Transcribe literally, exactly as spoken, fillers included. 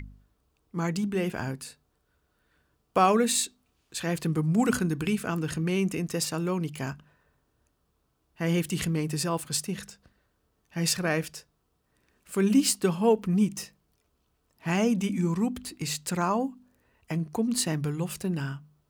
Maar die bleef uit. Paulus schrijft een bemoedigende brief aan de gemeente in Thessalonica. Hij heeft die gemeente zelf gesticht. Hij schrijft: verlies de hoop niet. Hij die u roept is trouw en komt zijn belofte na.